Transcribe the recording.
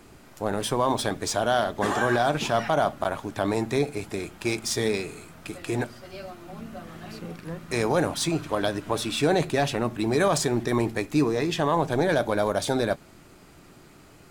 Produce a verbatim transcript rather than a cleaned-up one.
Bueno, eso vamos a empezar a controlar ya para, para justamente este, que se... Que, que no, eh, bueno, sí, con las disposiciones que haya, ¿no? Primero va a ser un tema inspectivo y ahí llamamos también a la colaboración de la